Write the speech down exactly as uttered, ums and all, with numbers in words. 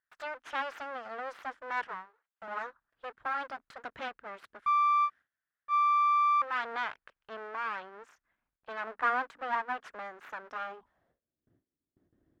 Still chasing the elusive metal. Well, he pointed to the papers before my neck in mines, and I'm going to be a rich man someday.